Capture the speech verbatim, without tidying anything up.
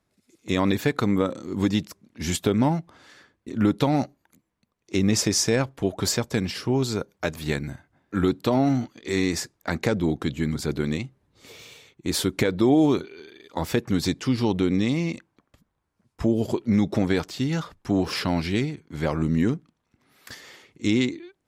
Et en effet, comme vous dites justement, le temps est nécessaire pour que certaines choses adviennent. Le temps est un cadeau que Dieu nous a donné. Et ce cadeau, en fait, nous est toujours donné pour nous convertir, pour changer vers le mieux. Et